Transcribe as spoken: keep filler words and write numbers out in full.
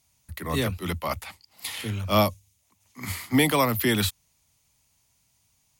oikein ylipäätään. Kyllä. Uh, minkälainen fiilis